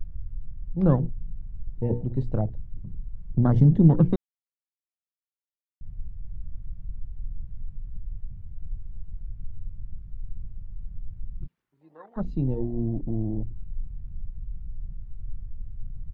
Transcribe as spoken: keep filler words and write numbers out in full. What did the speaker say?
Não. É, do que se trata? Imagino que não. Não assim, né? O, o...